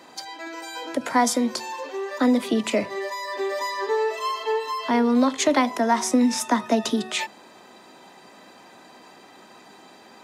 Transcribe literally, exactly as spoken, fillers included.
the present, and the future. I will not shut out the lessons that they teach.